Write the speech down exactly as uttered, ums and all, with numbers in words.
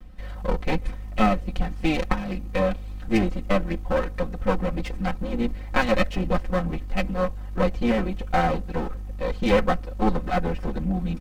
Okay, as you can see, I uh, deleted every part of the program which is not needed. I have actually got one rectangle right here which I drew uh, here, but all of the others, so the moving